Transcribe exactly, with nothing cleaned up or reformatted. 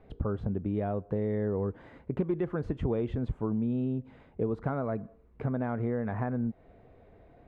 person to be out there, or it could be different situations. For me, it was kind of like coming out here and I hadn't